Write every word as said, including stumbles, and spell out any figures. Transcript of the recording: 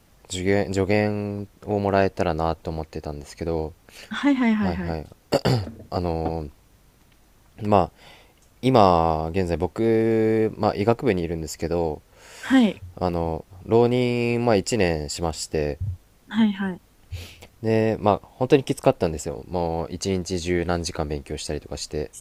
助言、助言をもらえたらなと思ってたんですけど、はいはいはいはい。はいはい。あのーまあ、今、現在僕、まあ、医学部にいるんですけど、はい。あの、浪人、まあ、いちねんしまして、はいはい。で、まあ、本当にきつかったんですよ。もう、一日中何時間勉強したりとかして。